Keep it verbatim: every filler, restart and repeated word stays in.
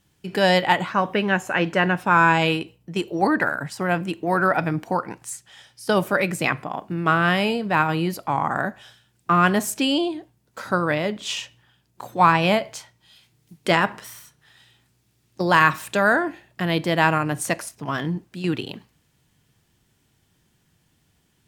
good at helping us identify the order, sort of the order of importance. So for example, my values are honesty, courage, quiet, depth, laughter, and I did add on a sixth one, beauty.